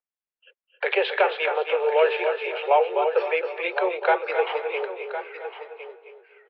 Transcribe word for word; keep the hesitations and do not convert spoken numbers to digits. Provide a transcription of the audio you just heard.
Aquest canvi metodològic, l'aula també implica un canvi de futur.